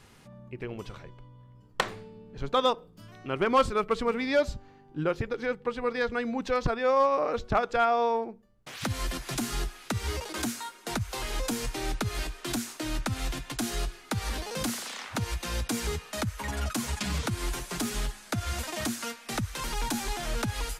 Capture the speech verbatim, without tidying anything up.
y tengo mucho hype. Eso es todo. Nos vemos en los próximos vídeos. Lo siento si en los próximos días no hay muchos. Adiós. Chao, chao.